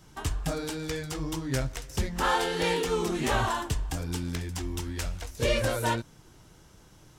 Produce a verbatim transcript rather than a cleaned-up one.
Hallelujah. Sing hallelujah.